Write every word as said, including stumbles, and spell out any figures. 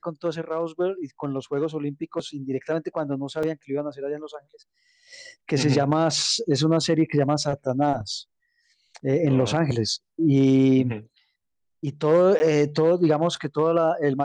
con todo ese Roswell y con los Juegos Olímpicos indirectamente cuando no sabían que lo iban a hacer allá en Los Ángeles, que uh-huh. se llama, es una serie que se llama Satanás, eh, en uh-huh. Los Ángeles, y, uh-huh. y todo, eh, todo, digamos que todo la, el